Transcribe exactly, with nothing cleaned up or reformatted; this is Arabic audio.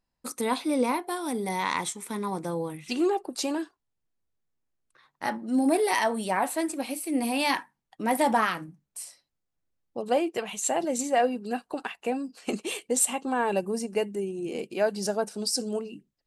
اقتراح للعبة ولا اشوف انا وادور؟ تيجي نلعب كوتشينة. أب- مملة قوي، عارفة انتي، بحس ان هي ماذا بعد. والله بتبقى بحسها لذيذة قوي، بنحكم أحكام. لسه حاكمة على جوزي بجد ي- يقعد يزغط في نص المول